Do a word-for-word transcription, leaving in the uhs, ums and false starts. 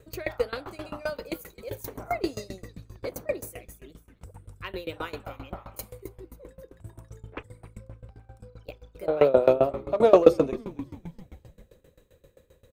track that I'm thinking of, it's it's pretty it's pretty sexy. I mean, in my opinion. Yeah, good uh, I'm gonna listen to